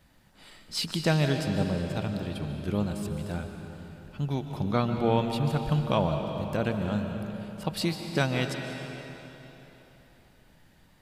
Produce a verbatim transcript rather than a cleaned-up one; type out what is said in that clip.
식이장애를 진단받는 사람들이 좀 늘어났습니다. 한국건강보험 심사평가원에 따르면 섭식장애